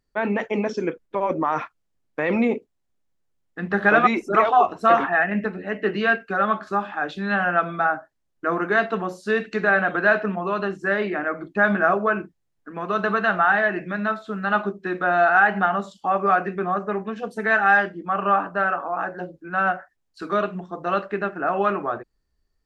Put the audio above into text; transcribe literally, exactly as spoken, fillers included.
بقى ننقي الناس اللي بتقعد معاها، فاهمني؟ انت كلامك فدي دي اول الصراحة صح، حاجه. يعني انت في الحتة ديت كلامك صح، عشان انا لما لو رجعت بصيت كده انا بدأت الموضوع ده ازاي، يعني لو جبتها من الاول. الموضوع ده بدأ معايا الادمان نفسه، ان انا كنت بقى قاعد مع ناس صحابي وقاعدين بنهزر وبنشرب سجاير عادي، مرة واحدة راح واحد لافف لنا سيجارة مخدرات كده في الاول، وبعد